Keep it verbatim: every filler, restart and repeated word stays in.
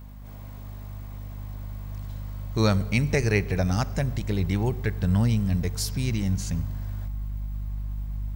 who am integrated and authentically devoted to knowing and experiencing